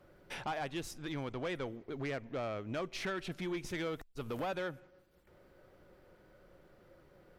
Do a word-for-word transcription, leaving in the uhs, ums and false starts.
I, I just, you know, the way the we had uh, no church a few weeks ago because of the weather.